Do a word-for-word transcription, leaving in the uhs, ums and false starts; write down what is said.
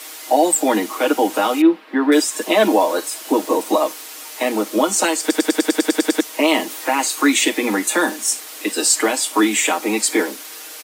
All for an incredible value your wrists and wallets will both love. And with one size fit and fast free shipping and returns, it's a stress-free shopping experience.